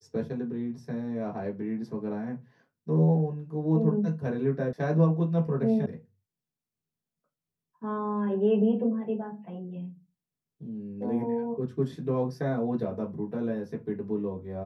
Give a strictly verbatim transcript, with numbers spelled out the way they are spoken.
Special breeds हैं या hybrids वगैरह हैं, तो उनको वो थोड़ा हम्म। ना घरेलू टाइप, शायद वो आपको उतना प्रोटेक्शन हम्म। है। हाँ, ये भी तुम्हारी बात सही है। हम्म, लेकिन यार तो कुछ कुछ डॉग्स हैं वो ज़्यादा ब्रूटल है, जैसे पिटबुल हो गया,